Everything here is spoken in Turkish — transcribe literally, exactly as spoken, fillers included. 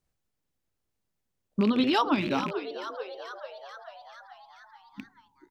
Bunu biliyor muydun?